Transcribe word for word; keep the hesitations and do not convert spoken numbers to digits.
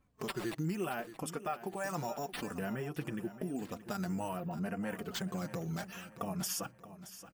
Koska, siis millään, koska tämä koko elämä on absurdia ja me ei jotenkin niinku kuuluta tänne maailmaan meidän merkityksen koetumme kanssa.